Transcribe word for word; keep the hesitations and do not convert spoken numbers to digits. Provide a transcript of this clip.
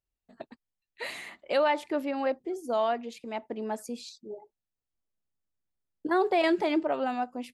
Eu acho que eu vi um episódio, acho que minha prima assistia. Não tenho, não tenho problema com